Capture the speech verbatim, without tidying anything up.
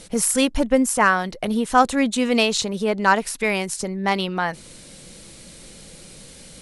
His sleep had been sound, and he felt a rejuvenation he had not experienced in many months.